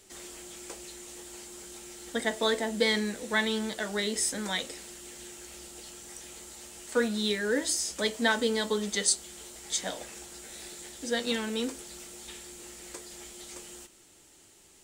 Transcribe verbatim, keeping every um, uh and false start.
Like, I feel like I've been running a race and, like, for years, like, not being able to just chill. Is that, you know what I mean?